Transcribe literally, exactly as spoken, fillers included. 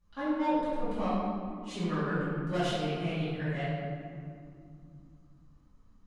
"I won't, papa," she murmured, blushing and hanging her head.